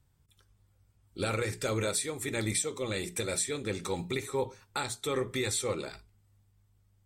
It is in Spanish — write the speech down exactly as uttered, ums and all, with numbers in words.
La restauración finalizó con la instalación del complejo Astor Piazzolla.